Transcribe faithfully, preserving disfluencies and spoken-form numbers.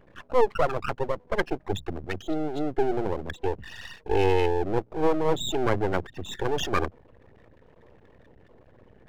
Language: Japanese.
福岡の方だったら結構知ってますね。金印というものがありまして、えー、向島じゃなくて鹿の島の